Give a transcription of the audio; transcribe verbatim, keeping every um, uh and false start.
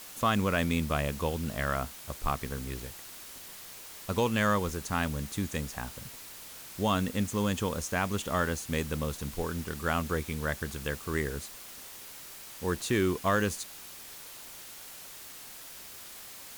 find what I mean by a golden era of popular music. A golden era was a time when two things happened. One, influential established artists made the most important or groundbreaking records of their careers. Or two, artists